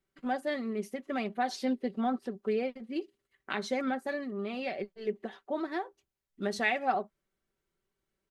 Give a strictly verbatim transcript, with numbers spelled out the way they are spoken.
مثلا ان الست ما ينفعش تمسك منصب قيادي، عشان مثلا ان هي اللي بتحكمها مشاعرها